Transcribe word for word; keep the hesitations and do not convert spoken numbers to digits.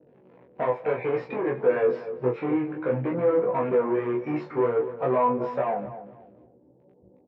After hasty repairs, the fleet continued on their way eastward along the Sound.